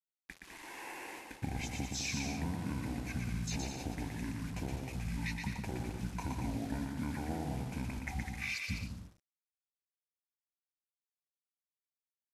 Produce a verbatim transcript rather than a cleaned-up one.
La stazione era utilizzata dagli abitanti di Ospitale di Cadore e raramente da turisti.